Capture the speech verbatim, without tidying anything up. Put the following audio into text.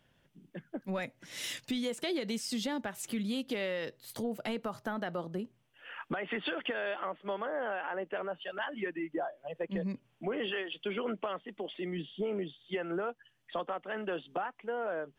Oui. Puis, est-ce qu'il y a des sujets en particulier que tu trouves importants d'aborder? Ben c'est sûr qu'en ce moment, à l'international, il y a des guerres. Hein. Fait que mm-hmm. moi, j'ai, j'ai toujours une pensée pour ces musiciens et musiciennes-là qui sont en train de se battre. Là.